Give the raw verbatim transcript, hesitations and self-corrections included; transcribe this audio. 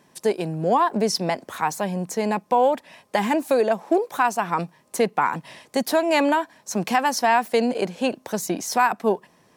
en mor, hvis mand presser hende til en abort, da han føler, hun presser ham til et barn. Det er tunge emner, som kan være svære at finde et helt præcist svar på.